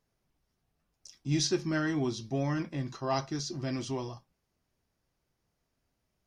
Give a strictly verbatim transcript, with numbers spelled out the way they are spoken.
Yusuf Merhi was born in Caracas, Venezuela.